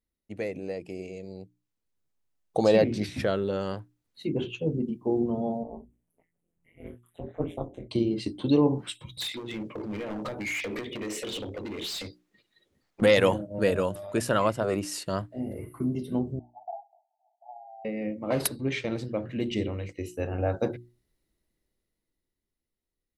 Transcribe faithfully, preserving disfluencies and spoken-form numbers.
di pelle che mh, come Sì, reagisce al... sì, perciò vi dico uno. eh, Purtroppo il fatto è che se tu te lo spruzzi così in profondità non capisci, perché deve essere sono un po' diversi. Vero, vero, questa è una cosa verissima. Eh, quindi tu non. eh, magari sto pure scena sembra più leggero nel test, nella realtà è più